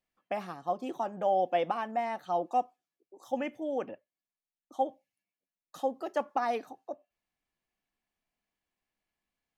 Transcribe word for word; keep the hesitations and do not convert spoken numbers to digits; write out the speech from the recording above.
ไปหาเขาที่คอนโดไปบ้านแม่เขาก็เขาไม่พูดอะเขาเขาก็จะไปเขาก็